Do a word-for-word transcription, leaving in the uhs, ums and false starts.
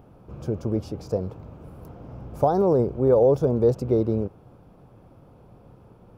to, to which extent. Finally, we are also investigating